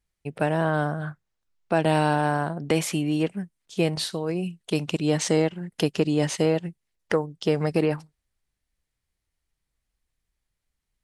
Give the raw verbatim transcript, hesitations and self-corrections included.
y para, para decidir quién soy, quién quería ser, qué quería ser, con quién me quería